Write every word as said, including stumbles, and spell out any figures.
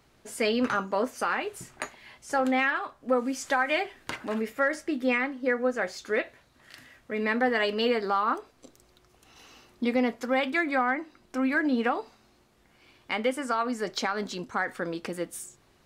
Same on both sides. So now where we started, when we first began, here was our strip. Remember that I made it long. You're going to thread your yarn through your needle. And this is always a challenging part for me because it's